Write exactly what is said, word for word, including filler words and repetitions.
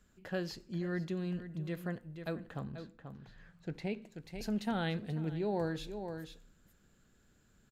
because you're doing different outcomes. So take, so take some time, and with yours, yours